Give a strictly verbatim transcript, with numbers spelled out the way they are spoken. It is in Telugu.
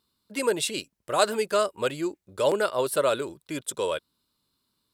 ప్రతి మనిషి ప్రాథమిక మరియు గౌణ అవసరాలు తీర్చుకోవాలి.